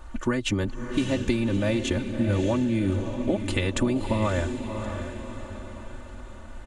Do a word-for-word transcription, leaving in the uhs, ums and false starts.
regiment he had been a major, no one knew or cared to inquire.